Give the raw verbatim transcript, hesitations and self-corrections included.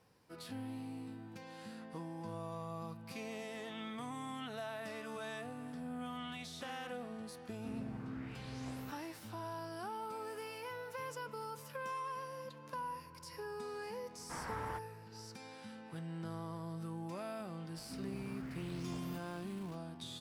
A dream, a walk in moonlight where only shadows beam. I follow the invisible thread back to its source. When all the world is sleeping, I watch